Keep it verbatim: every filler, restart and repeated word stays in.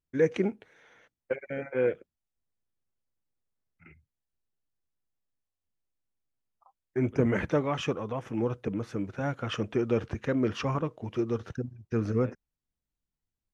لكن آآ أنت محتاج عشر أضعاف المرتب مثلًا بتاعك عشان تقدر تكمّل شهرك وتقدر تكمّل التزاماتك.